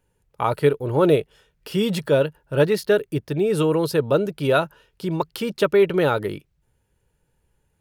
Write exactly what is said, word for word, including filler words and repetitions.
आखिर उन्होंने, खीझकर, रजिस्टर इतनी ज़ोरों से बंद किया, कि मक्खी चपेट में आ गई